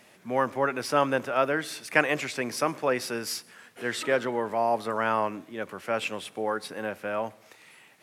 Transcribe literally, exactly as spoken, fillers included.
more important to some than to others. It's kind of interesting. Some places, their schedule revolves around, you know, professional sports, N F L.